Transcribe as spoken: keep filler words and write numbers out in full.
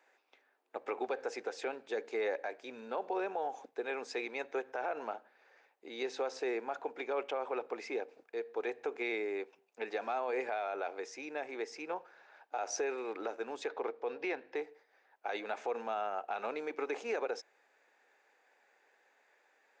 Nos preocupa esta situación ya que aquí no podemos tener un seguimiento de estas armas y eso hace más complicado el trabajo de las policías. Es por esto que el llamado es a las vecinas y vecinos a hacer las denuncias correspondientes. Hay una forma anónima y protegida para hacer